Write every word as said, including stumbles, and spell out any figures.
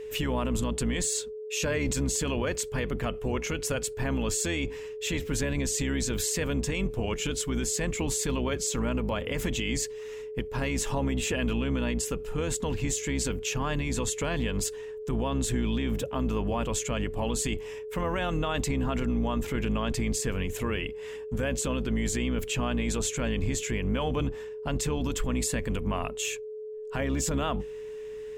Few items not to miss. Shades and Silhouettes, Paper-Cut Portraits, that's Pamela C. She's presenting a series of seventeen portraits with a central silhouette surrounded by effigies. It pays homage and illuminates the personal histories of Chinese Australians, the ones who lived under the White Australia policy from around nineteen oh one through to nineteen seventy-three. That's on at the Museum of Chinese Australian History in Melbourne until the twenty-second of March. Hey, listen up.